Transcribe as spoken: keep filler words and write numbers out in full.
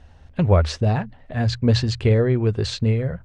"And what's that?" asked Missus Carey with a sneer.